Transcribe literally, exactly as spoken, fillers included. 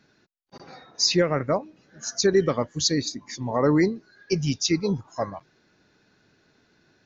Sya ɣer da, tettali-d ɣef usayes deg tmeɣriwin i d-yettilin deg uxxam-a.